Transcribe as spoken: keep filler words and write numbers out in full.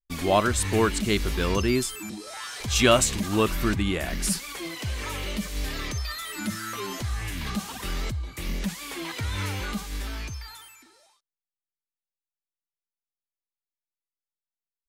water sports capabilities? Just look for the X.